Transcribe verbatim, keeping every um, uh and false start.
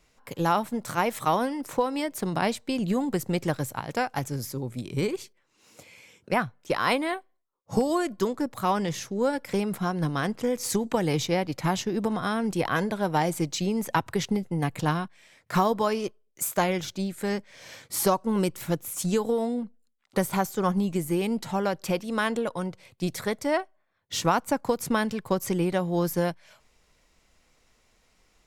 laufen drei Frauen vor mir, zum Beispiel jung bis mittleres Alter, also so wie ich. Ja, die eine, hohe, dunkelbraune Schuhe, cremefarbener Mantel, super leger, die Tasche überm Arm. Die andere, weiße Jeans, abgeschnitten, na klar, Cowboy-Style-Stiefel, Socken mit Verzierung. Das hast du noch nie gesehen, toller Teddymantel. Und die dritte, schwarzer Kurzmantel, kurze Lederhose.